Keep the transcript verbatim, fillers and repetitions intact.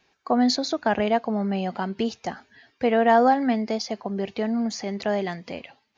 Comenzó su carrera como mediocampista, pero gradualmente se convirtió en un centrodelantero.